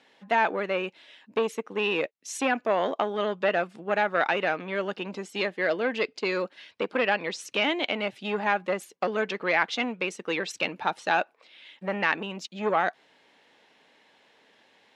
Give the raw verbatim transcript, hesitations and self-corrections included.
that where they basically sample a little bit of whatever item you're looking to see if you're allergic to. They put it on your skin, and if you have this allergic reaction, basically your skin puffs up, then that means you are